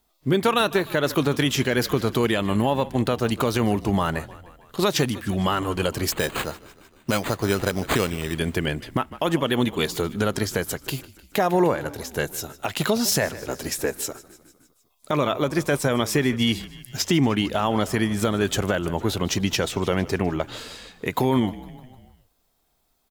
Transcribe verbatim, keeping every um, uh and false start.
Bentornate, cari ascoltatrici, cari ascoltatori, a una nuova puntata di Cose Molto Umane. Cosa c'è di più umano della tristezza? Beh, un sacco di altre emozioni, evidentemente. Ma oggi parliamo di questo, della tristezza. Che cavolo è la tristezza? A che cosa serve la tristezza? Allora, la tristezza è una serie di stimoli a una serie di zone del cervello, ma questo non ci dice assolutamente nulla. E con